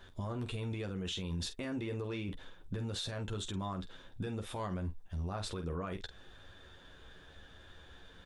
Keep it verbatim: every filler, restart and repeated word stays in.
On came the other machines, Andy in the lead, then the Santos Dumont, then the Farman, and lastly the Wright.